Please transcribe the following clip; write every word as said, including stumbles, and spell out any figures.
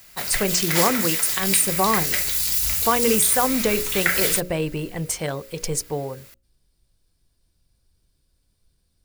at twenty-one weeks and survived. Finally, some don't think it's a baby until it is born.